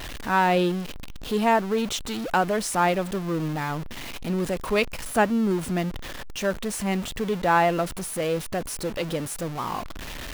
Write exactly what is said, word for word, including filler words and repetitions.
Aye, he had reached the other side of the room now, and with a quick, sudden movement jerked his hand to the dial of the safe that stood against the wall.